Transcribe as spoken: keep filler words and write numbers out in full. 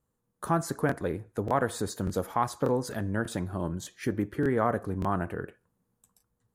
Consequently, the water systems of hospitals and nursing homes should be periodically monitored.